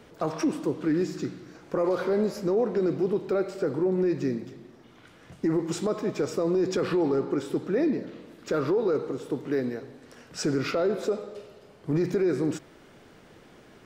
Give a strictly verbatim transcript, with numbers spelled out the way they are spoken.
А в чувство привести. Правоохранительные органы будут тратить огромные деньги. И вы посмотрите, основные тяжелые преступления, тяжелые преступления совершаются в нетрезвом